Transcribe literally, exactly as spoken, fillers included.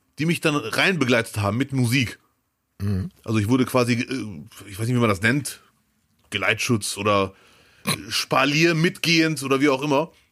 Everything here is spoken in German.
die mich dann rein begleitet haben mit Musik. Mhm. Also ich wurde quasi, ich weiß nicht, wie man das nennt, Geleitschutz oder Spalier mitgehend oder wie auch immer.